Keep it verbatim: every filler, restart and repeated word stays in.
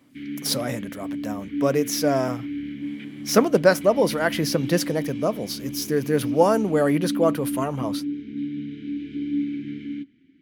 So I had to drop it down. But it's uh, some of the best levels are actually some disconnected levels. It's there's there's one where you just go out to a farmhouse.